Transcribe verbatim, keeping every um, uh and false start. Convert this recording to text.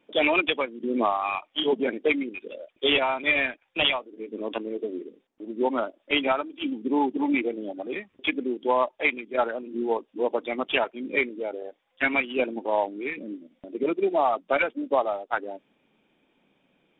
ကျွန်တော်နဲ့တက်ပတ်ပြီးမှဒီလိုပြန်တိတ်မိနေတယ်တရားနဲ့နှစ်ယောက်တည်းကျွန်တော်တမျိုးတည်းဒီပြောမှအိမ်သားလည်းမကြည့်ဘူးသူတို့သူတို့နေတဲ့နေရာမှာလေချစ်တယ်လို့တော့အိမ်နေကြတယ်အဲ့လိုမျိုးတော့ဘာကြမ်းမပြတ်ဘူးအိမ်နေကြတယ်ကျမ်းမကြီးရလည်းမကောင်းဘူးလေတကယ်လို့သူတို့ကဗိုင်းရပ်စ်မျိုးပါလာတဲ့အခါကျ